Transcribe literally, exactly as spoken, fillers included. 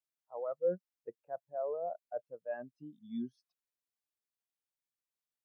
However, the Cappella Attavanti used